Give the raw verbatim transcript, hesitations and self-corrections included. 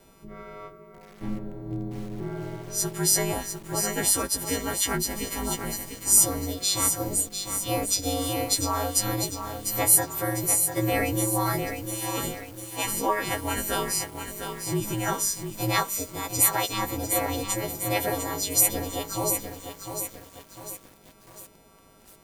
Super Saiyan, what other sorts of good luck charms have you come up with? Soulmate shackles, here today, here tomorrow tonic, Fess Up Ferns, the Merry New Wand, and Flora had one of those. Anything else? An outfit that, despite having a variant drift, never allows your skin to get cold.